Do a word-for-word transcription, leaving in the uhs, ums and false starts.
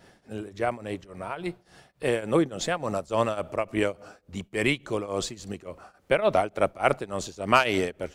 leggiamo nei giornali, eh, noi non siamo una zona proprio di pericolo sismico, però d'altra parte non si sa mai, per